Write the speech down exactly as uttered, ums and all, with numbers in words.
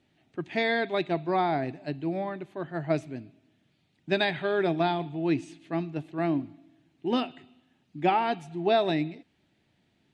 prepared like a bride adorned for her husband. Then I heard a loud voice from the throne. Look, God's dwelling